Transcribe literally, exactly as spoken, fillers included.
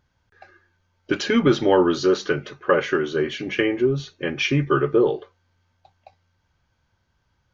The tube is more resistant to pressurization changes and cheaper to build.